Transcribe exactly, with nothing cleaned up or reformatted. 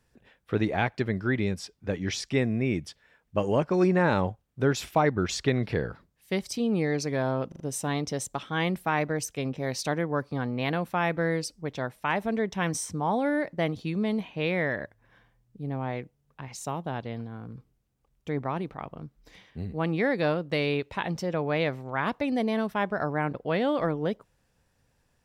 for the active ingredients that your skin needs. But luckily now, there's Fiber Skincare. fifteen years ago, the scientists behind Fiber Skincare started working on nanofibers, which are five hundred times smaller than human hair. You know, I, I saw that in um, Three Body Problem. Mm. One year ago, they patented a way of wrapping the nanofiber around oil or liquid